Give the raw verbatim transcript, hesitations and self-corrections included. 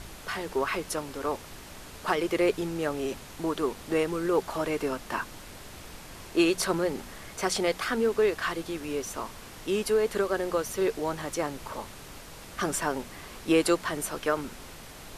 팔고 할 정도로 관리들의 인명이 모두 뇌물로 거래되었다. 이 첨은 자신의 탐욕을 가리기 위해서 이조에 들어가는 것을 원하지 않고 항상 예조 판서 겸